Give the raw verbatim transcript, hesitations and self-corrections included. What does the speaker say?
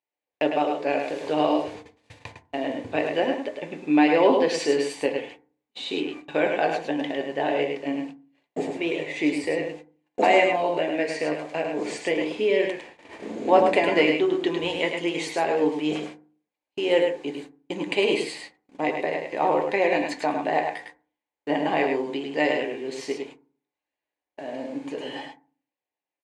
about the, the doll. And by that, my older sister, she, her husband had died, and me, she said, I am all by myself, I will stay here. What can they do to me? At least I will be here if, in case my, our parents come back, then I will be there, you see. And uh,